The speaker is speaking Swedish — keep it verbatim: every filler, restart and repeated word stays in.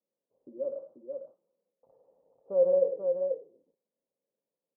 Så gör det, så gör det. För, för